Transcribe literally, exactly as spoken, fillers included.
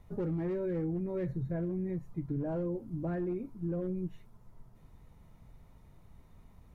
por medio de uno de sus álbumes titulado Valley Lounge.